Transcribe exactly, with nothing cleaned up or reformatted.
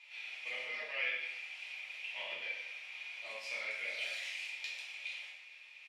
But I'm going to write on it outside back.